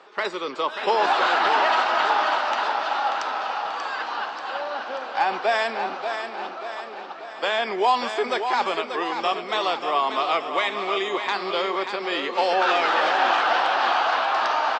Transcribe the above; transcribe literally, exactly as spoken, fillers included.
President of course. And then, then once in the cabinet room, the melodrama of when will you hand over to me all over again.